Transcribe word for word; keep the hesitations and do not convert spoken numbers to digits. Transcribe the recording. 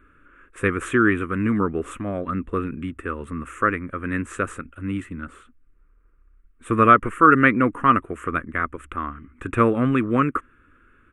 save a series of innumerable small unpleasant details and the fretting of an incessant uneasiness. So that I prefer to make no chronicle for that gap of time, to tell only one